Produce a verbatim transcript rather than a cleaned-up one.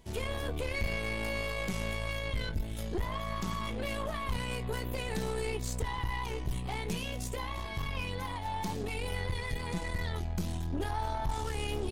You give, let me wake with you each day, and each day let me live, knowing